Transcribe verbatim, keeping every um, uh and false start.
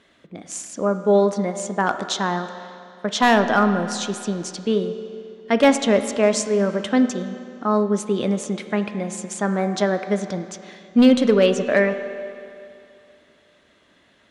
or boldness about the child, for child almost she seemed to be. I guessed her at scarcely over twenty. All was the innocent frankness of some angelic visitant, new to the ways of earth.